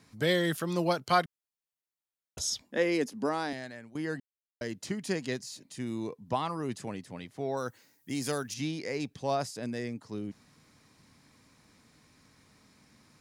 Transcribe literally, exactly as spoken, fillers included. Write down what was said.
Barry from the What Podcast. Hey, it's Brian, and we are giving two tickets to Bonnaroo twenty twenty-four. These are G A plus, and they include